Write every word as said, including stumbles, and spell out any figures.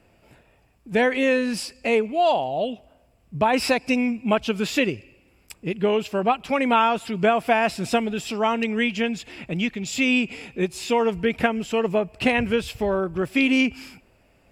There is a wall bisecting much of the city. It goes for about twenty miles through Belfast and some of the surrounding regions, and you can see it's sort of become sort of a canvas for graffiti.